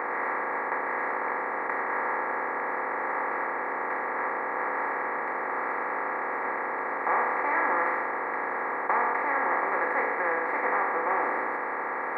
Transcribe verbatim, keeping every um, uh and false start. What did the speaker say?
Off camera, off camera, I'm going to take the chicken off the bone.